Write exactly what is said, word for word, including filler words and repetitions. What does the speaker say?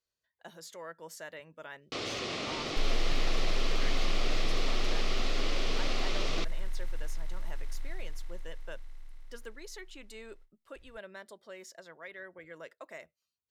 a historical setting, but I'm I, I don't have an answer for this, and I don't have experience with it, but does the research you do put you in a mental place as a writer where you're like, okay,